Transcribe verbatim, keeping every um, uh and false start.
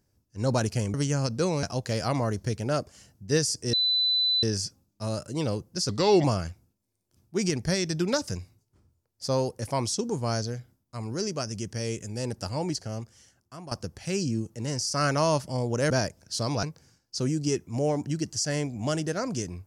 and nobody came. Whatever y'all doing, okay, I'm already picking up. This is, is uh, you know, this is a gold mine. We getting paid to do nothing. So if I'm supervisor, I'm really about to get paid. And then if the homies come, I'm about to pay you and then sign off on whatever back. So I'm like, so you get more, you get the same money that I'm getting.